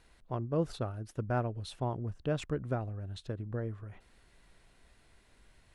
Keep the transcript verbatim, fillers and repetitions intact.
On both sides, the battle was fought with desperate valor and a steady bravery.